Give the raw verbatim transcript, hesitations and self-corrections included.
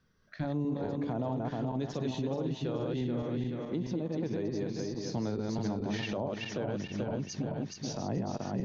Kann, äh, keine Ahnung, keine Ahnung. Und jetzt habe ich neulich ja im, im Internet gelesen, so eine sogenannte Staatsfinanzmarktseite.